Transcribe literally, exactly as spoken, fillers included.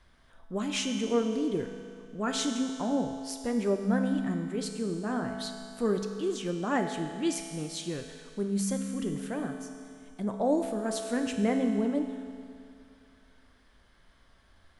Why should your leader, why should you all spend your money and risk your lives? For it is your lives you risk, messieurs, when you set foot in France. And all for us French men and women